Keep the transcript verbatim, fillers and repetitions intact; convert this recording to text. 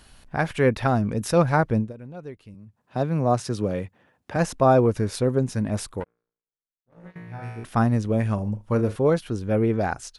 After a time it so happened that another king, having lost his way, passed by with his servants and escort. He could find his way home, for the forest was very vast.